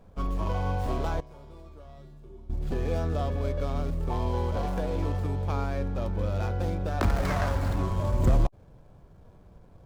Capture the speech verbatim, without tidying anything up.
In love with guns too. They say you too piped up, but I think that I love you.